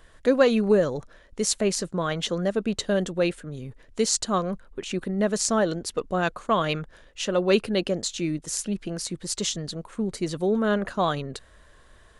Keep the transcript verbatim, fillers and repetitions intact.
Go where you will, this face of mine shall never be turned away from you. This tongue, which you can never silence but by a crime, shall awaken against you the sleeping superstitions and cruelties of all mankind.